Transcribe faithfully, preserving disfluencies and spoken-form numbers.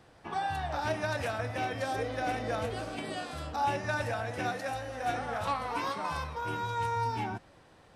Ay, ay, ay, ay, ay, ay, ay. Ay, ay, ay, ay, ay, ay, ay.